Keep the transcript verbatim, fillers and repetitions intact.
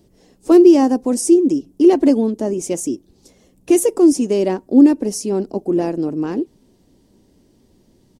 Fue enviada por Cindy y la pregunta dice así: ¿qué se considera una presión ocular normal?